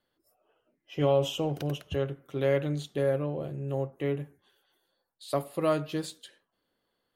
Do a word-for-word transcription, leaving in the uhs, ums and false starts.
She also hosted Clarence Darrow and noted suffragist